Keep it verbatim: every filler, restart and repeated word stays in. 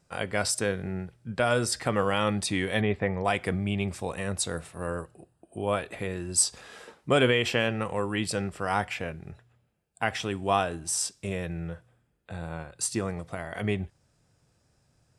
Augustine does come around to anything like a meaningful answer for what his motivation or reason for action actually was in uh, stealing the player. I mean,